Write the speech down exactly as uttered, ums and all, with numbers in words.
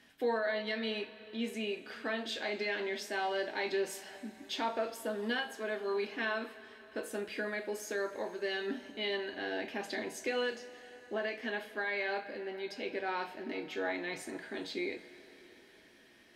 For a yummy, easy crunch idea on your salad, I just chop up some nuts, whatever we have, put some pure maple syrup over them in a cast iron skillet, let it kind of fry up, and then you take it off and they dry nice and crunchy.